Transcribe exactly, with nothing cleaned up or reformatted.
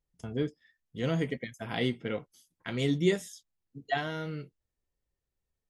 Entonces, yo no sé qué piensas ahí, pero a mí el diez ya